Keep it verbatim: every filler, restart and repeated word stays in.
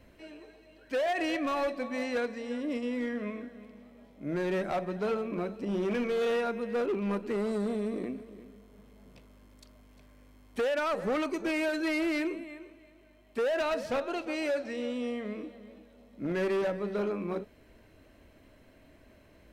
तेरी मौत भी अजीम मेरे अब्दुल मतीन, मेरे अब्दुल मतीन। तेरा खुल्क भी अजीम, तेरा सब्र भी अजीम मेरे अब्दुल मतीन।